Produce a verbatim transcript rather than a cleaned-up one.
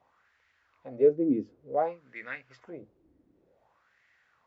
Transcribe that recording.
And the other thing is, why deny history?